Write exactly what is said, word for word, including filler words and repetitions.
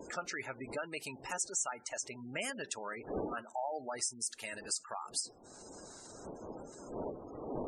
country have begun making pesticide testing mandatory on all licensed cannabis crops.